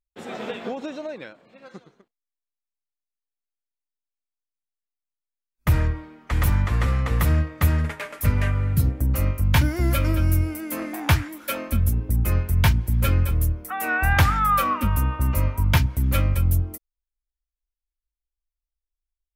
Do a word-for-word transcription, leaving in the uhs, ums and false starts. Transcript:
合成じゃないね。